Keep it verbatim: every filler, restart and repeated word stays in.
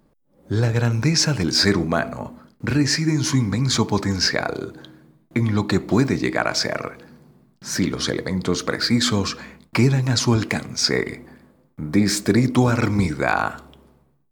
La grandeza del ser humano reside en su inmenso potencial, en lo que puede llegar a ser, si los elementos precisos quedan a su alcance. Distrito Armida.